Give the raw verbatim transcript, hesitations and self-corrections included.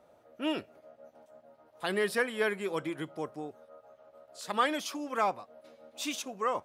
Hmm. Financial year ki audit report po. Samay na shubra ba? Si shubra.